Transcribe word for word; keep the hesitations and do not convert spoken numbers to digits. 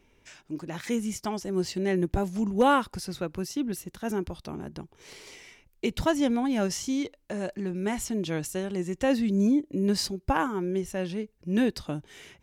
Donc la résistance émotionnelle, ne pas vouloir que ce soit possible, c'est très important là-dedans. Et troisièmement, il y a aussi euh, le messenger, c'est-à-dire les États-Unis ne sont pas un messager neutre.